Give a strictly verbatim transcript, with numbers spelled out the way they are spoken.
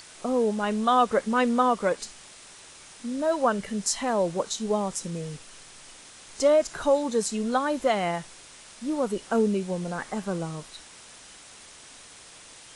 Oh, my Margaret, my Margaret! No one can tell what you are to me. Dead cold as you lie there, you are the only woman I ever loved.